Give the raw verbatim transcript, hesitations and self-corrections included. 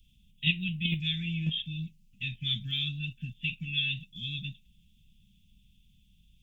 It would be very useful if my browser could synchronize all of its